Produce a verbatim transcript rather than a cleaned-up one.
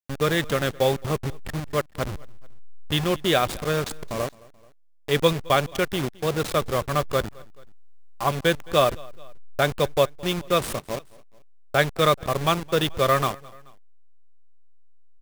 ଦିଗରେ ଜଣେ ବୌଦ୍ଧ ଭିକ୍ଷୁଙ୍କଠାରୁ ତିନୋଟି ଆଶ୍ରୟସ୍ଥଳ ଏବଂ ପାଞ୍ଚଟି ଉପଦେଶ ଗ୍ରହଣ କରି ଆମ୍ବେଦକର ତାଙ୍କ ପତ୍ନୀଙ୍କ ସହ ତାଙ୍କର ଧର୍ମାନ୍ତରୀକରଣ